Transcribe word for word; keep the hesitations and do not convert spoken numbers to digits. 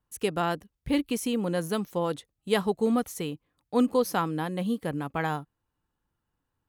اس کے بعد پھر کسی منظم فوج یا حکومت سے ان کو سامنا نہیں کرنا پڑا ۔